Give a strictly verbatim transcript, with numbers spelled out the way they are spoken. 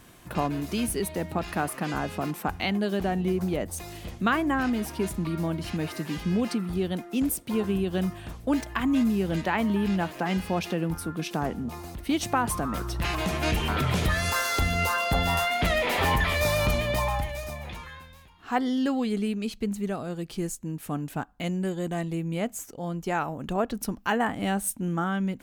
Dies ist der Podcast-Kanal von Verändere dein Leben jetzt. Mein Name ist Kirsten Biemer und ich möchte dich motivieren, inspirieren und animieren, dein Leben nach deinen Vorstellungen zu gestalten. Viel Spaß damit! Hallo ihr Lieben, ich bin's wieder, eure Kirsten von Verändere dein Leben jetzt und ja, und heute zum allerersten Mal mit